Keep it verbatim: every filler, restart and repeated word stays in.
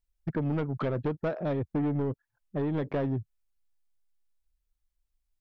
como una cucarachota, ah, estoy viendo ahí en la calle.